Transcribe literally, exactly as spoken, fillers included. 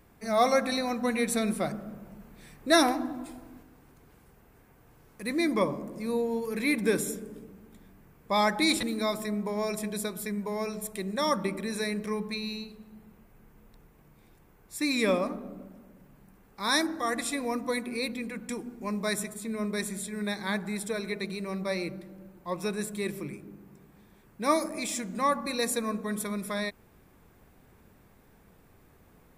All are telling one point eight seven five. Now, remember, you read this. Partitioning of symbols into subsymbols cannot decrease the entropy. See here, I am partitioning one point eight into two. one by sixteen, one by sixteen. When I add these two, I will get again one by eight. Observe this carefully. Now, it should not be less than one point seven five.